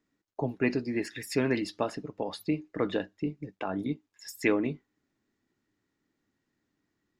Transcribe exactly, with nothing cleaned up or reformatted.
Completo di descrizione degli spazi proposti, progetti, dettagli, sezioni.